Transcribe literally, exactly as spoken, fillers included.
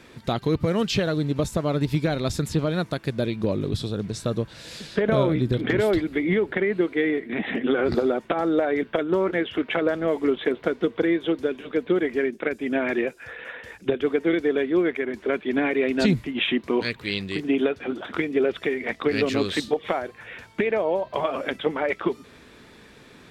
attacco, che poi non c'era, quindi bastava ratificare l'assenza di fallo in attacco e dare il gol. Questo sarebbe stato però, uh, però il, io credo che la, la, la palla, il pallone su Çalhanoğlu sia stato preso dal giocatore che era entrato in area, dal giocatore della Juve che era entrato in area in sì. anticipo, e quindi, quindi, la, quindi la, quello non si può fare, però oh, insomma ecco,